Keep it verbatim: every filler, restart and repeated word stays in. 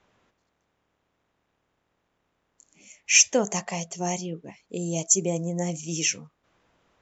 что такая тварюга и я тебя ненавижу